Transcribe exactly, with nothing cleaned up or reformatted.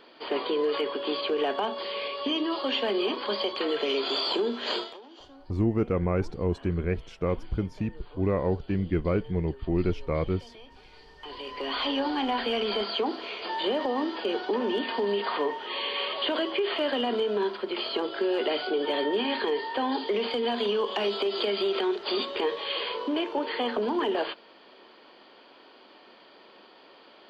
Ceux qui nous écoutent ici ou là-bas et nous rejoignent pour cette nouvelle édition. So wird er meist aus dem Rechtsstaatsprinzip oder auch dem Gewaltmonopol des Staates avec Hayom à la réalisation, Jérôme et Oumi au micro. J'aurais pu faire la même introduction que la semaine dernière, tant le scénario a été quasi identique, mais contrairement à l'offre